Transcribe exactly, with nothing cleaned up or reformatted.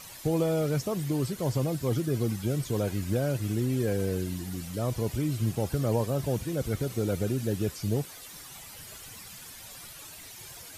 Pour le restant du dossier concernant le projet d'Evolugen sur la rivière, il est euh, l'entreprise nous confirme avoir rencontré la préfète de la vallée de la Gatineau